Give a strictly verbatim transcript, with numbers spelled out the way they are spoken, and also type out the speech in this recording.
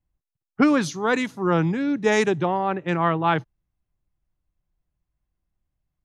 Who is ready for a new day to dawn in our life?